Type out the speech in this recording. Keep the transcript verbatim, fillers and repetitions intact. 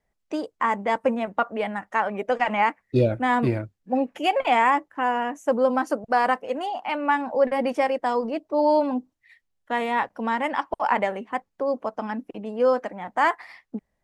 ada penyebab dia nakal gitu kan ya. Iya, Nah, iya. mungkin ya ke- sebelum masuk barak ini emang udah dicari tahu gitu. Mung- Kayak kemarin aku ada lihat tuh potongan video, ternyata